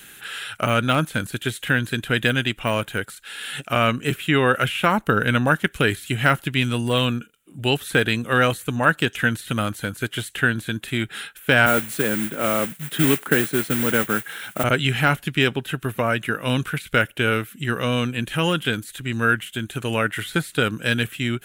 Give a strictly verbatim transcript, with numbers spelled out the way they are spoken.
uh, nonsense. It just turns into identity politics. Um, if you're a shopper in a marketplace, you have to be in the lone wolf setting, or else the market turns to nonsense. It just turns into fads and uh, tulip crazes and whatever. Uh, you have to be able to provide your own perspective, your own intelligence to be merged into the larger system. And if you